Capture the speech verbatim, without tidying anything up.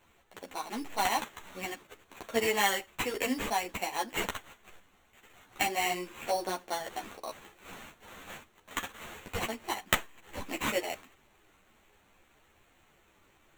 at the bottom flat. We're going to put in our two inside tabs and then fold up the envelope. Just like that. We'll make sure that